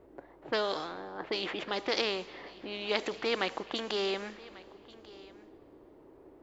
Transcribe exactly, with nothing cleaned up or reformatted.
So uh, so if it's my turn, eh you, you have to play my cooking game.